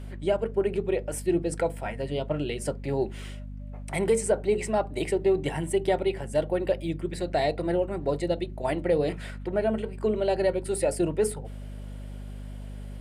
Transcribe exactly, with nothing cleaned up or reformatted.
यहाँ पर पूरे के पूरे अस्सी रुपये का फायदा जो यहाँ पर ले सकते हो। एंड गाइस इस एप्लीकेशन में आप देख सकते हो ध्यान से कि यहाँ पर एक हज़ार कॉइन का एक रुपीस होता है। तो मेरे वॉलेट में बहुत ज़्यादा अभी कॉइन पड़े हुए हैं, तो मेरा मतलब कि कुल मिलाकर यहाँ पर एक सौ छियासी रुपये